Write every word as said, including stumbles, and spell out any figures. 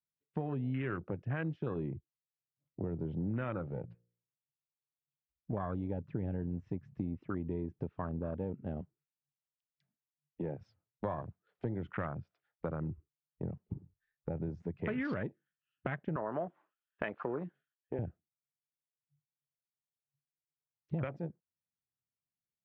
full year potentially where there's none of it. Wow, you got three hundred sixty-three days to find that out now. Yes. Well, fingers crossed that I'm, you know, that is the case. But you're right. Back to normal, thankfully. Yeah. Yeah. That's it.